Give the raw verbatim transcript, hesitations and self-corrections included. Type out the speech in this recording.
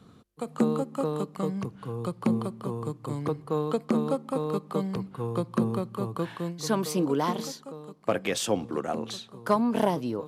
Som singulars. Perquè som plurals. Com ràdio.